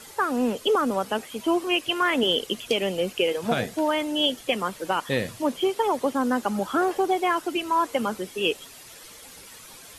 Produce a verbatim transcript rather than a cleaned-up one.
普段今の私調布駅前に来てるんですけれども、はい、公園に来てますが、ええ、もう小さいお子さんなんかもう半袖で遊び回ってますし、